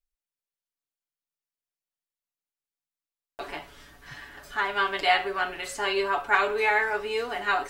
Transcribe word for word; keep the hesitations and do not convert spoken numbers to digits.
Okay. Hi Mom and Dad, we wanted to tell you how proud we are of you and how excited